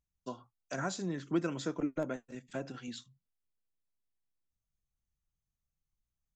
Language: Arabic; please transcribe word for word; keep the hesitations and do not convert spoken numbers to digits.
صح، انا حاسس ان الكوميديا المصريه كلها بقت افيهات رخيصه.